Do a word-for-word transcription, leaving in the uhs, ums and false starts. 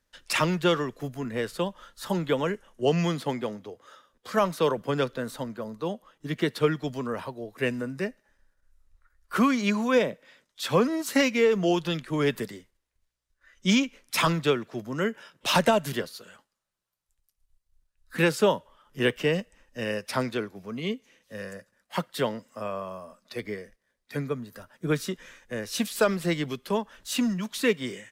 장절을 구분해서 성경을, 원문 성경도 프랑스어로 번역된 성경도 이렇게 절 구분을 하고 그랬는데, 그 이후에 전 세계의 모든 교회들이 이 장절 구분을 받아들였어요. 그래서 이렇게 장절 구분이 확정되게 된 겁니다. 이것이 십삼 세기부터 십육 세기에